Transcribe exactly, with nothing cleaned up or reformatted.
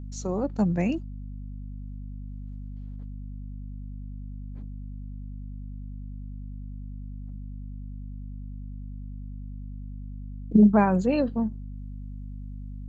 Sou também? Invasivo?